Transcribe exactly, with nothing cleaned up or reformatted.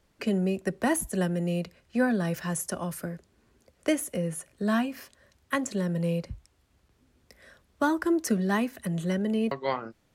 can make the best lemonade your life has to offer. This is Life and Lemonade. Welcome to Life and Lemonade. Oh, go on.